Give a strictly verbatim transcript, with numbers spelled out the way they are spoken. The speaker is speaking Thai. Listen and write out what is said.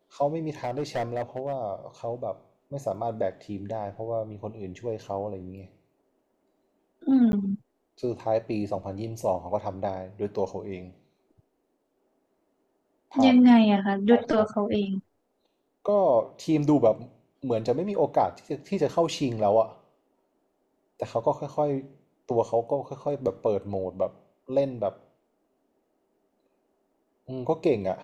เขาไม่มีทางได้แชมป์แล้วเพราะว่าเขาแบบไม่สามารถแบกทีมได้เพราะว่ามีคนอื่นช่วยเขาอะไรอย่างเงี้ยอืมสุดท้ายปีสองพันยี่สิบสองเขาก็ทำได้ด้วยตัวเขาเองพลาดยังไงอะคะด้วยตัวพลาดครับเขาเองก็ทีมดูแบบเหมือนจะไม่มีโอกาสที่จะที่จะเข้าชิงแล้วอะแต่เขาก็ค่อยๆตัวเขาก็ค่อยๆแบบเปิดโหมดแบบเล่นแบบอืมก็เก่งอะ